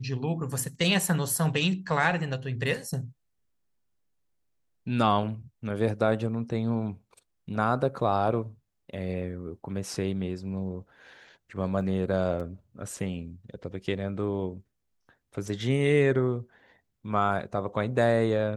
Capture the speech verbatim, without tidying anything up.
de lucro, você tem essa noção bem clara dentro da tua empresa? Não, na verdade eu não tenho nada claro. É, eu comecei mesmo de uma maneira assim, eu tava querendo fazer dinheiro, mas tava com a ideia,